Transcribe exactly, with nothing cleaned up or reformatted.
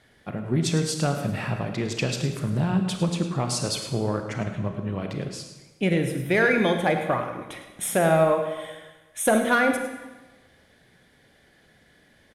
How to research stuff and have ideas gestate from that. What's your process for trying to come up with new ideas? It is very multi-pronged. So sometimes